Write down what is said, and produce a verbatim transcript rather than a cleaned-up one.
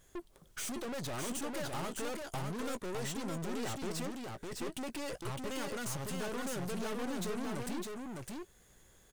શું તમે જાણો છો કે આ ક્લબ આંગળીના પ્રવેશની મંજૂરી આપે છે? એટલે કે આપણે આપણા સાથીદારોને અંદર લાવવાની જરૂર નથી.